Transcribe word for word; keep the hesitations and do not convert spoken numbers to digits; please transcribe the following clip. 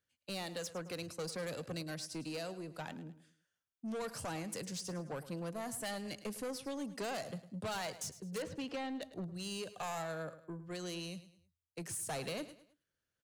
And as we're getting closer to opening our studio, we've gotten more clients interested in working with us, and it feels really good. But this weekend, we are really excited